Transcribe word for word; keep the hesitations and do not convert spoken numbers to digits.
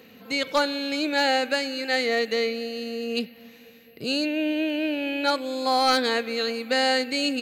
مصدقا لما بين يديه إن الله بعباده